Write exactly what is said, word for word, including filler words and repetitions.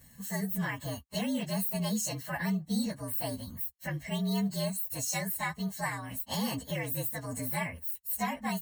Foods Market, they're your destination for unbeatable savings. From premium gifts to show-stopping flowers and irresistible desserts. Start by